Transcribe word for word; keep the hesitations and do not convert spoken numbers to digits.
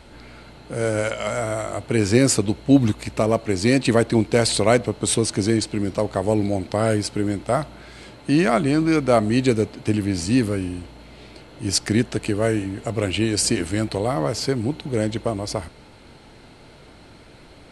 é, a, a presença do público que está lá presente, vai ter um test ride para pessoas que quiserem experimentar o cavalo, montar e experimentar, e além da mídia da televisiva e, e escrita que vai abranger esse evento lá, vai ser muito grande para a nossa